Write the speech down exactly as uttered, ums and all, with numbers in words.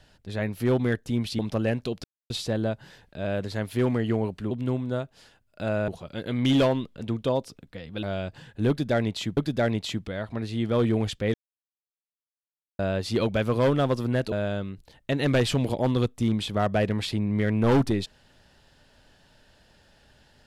Er zijn veel meer teams die om talenten op te stellen. Uh, er zijn veel meer jongere ploegen opnoemden. Uh, een, een Milan doet dat. Oké, okay, uh, lukt het daar niet super, lukt het daar niet super erg, maar dan zie je wel jonge spelers. Uh, zie je ook bij Verona, wat we net... Uh, en, en bij sommige andere teams waarbij er misschien meer nood is.